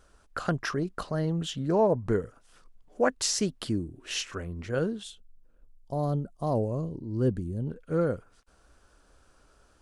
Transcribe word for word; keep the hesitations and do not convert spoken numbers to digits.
country claims your birth. What seek you, strangers, on our Libyan earth?